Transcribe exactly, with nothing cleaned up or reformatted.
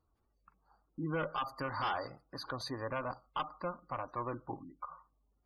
Ever After High es considerada apta para todo el público.